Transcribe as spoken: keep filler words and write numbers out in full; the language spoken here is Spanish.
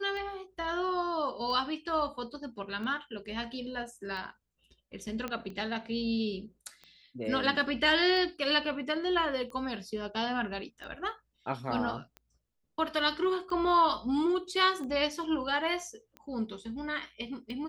¿Una vez has estado o has visto fotos de Por la Mar, lo que es aquí las, la, el centro capital aquí? No, la Del... capital, que la capital de la del comercio, de acá de Margarita, ¿verdad? Ajá. Bueno, Puerto La Cruz es como muchas de esos lugares juntos. Es una, es, es muy